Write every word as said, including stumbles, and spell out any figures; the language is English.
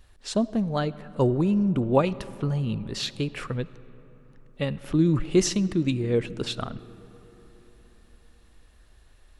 Something like a winged white flame escaped from it and flew hissing through the air to the sun.